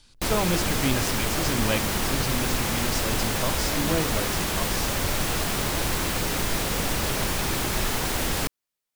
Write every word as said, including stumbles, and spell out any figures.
So Mister Venus meters and wave meters and Mister Venus latent costs and wave latent costs.